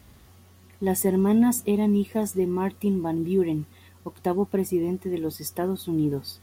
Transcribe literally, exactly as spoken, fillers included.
Las hermanas eran hijas de Martin Van Buren, octavo presidente de los Estados Unidos.